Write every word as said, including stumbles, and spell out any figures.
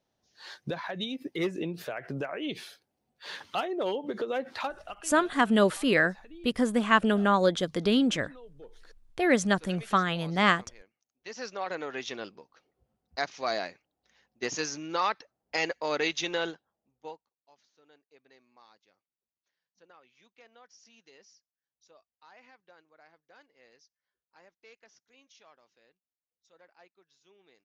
The hadith is in fact da'if. I know because I taught. Some have no fear because they have no knowledge of the danger. There is nothing fine in that. This is not an original book. F Y I. This is not an original book of Sunan Ibn Majah. So now you cannot see this. So I have done, what I have done is, I have taken a screenshot of it so that I could zoom in.